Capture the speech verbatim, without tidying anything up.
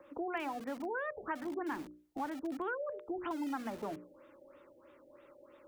गलायाव जोबोद फाद्रि गोनां आरो जोबोद गोथाव मोनामनाय दं